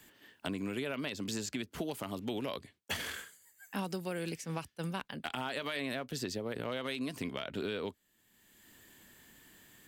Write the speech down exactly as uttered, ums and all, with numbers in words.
Han ignorerar mig som precis skrivit på för hans bolag. Ja, då var du liksom vattenvärd. Ja, jag var, ja precis. Jag var, jag var ingenting värd. Och